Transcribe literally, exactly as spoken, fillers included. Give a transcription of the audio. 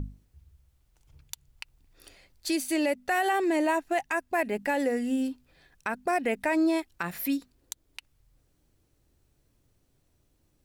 Tsi si le ta la me la ƒe akpa ɖeka le ʋi, akpa ɖeka nye afi.